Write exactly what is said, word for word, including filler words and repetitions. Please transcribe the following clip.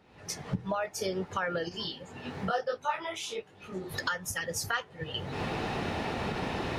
Martin Parma Lee, but the partnership proved unsatisfactory.